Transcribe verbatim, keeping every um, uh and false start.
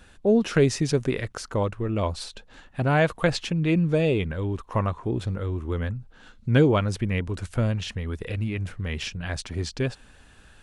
All traces of the ex-god were lost, and I have questioned in vain old chronicles and old women. No one has been able to furnish me with any information as to his death.